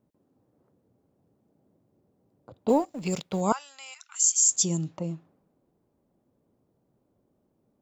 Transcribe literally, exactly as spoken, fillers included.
кто виртуальные ассистенты